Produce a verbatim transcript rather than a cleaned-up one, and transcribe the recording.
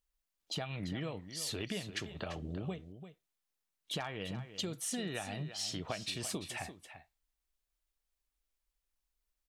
将鱼肉随便煮的无味，家人就自然喜欢吃素菜。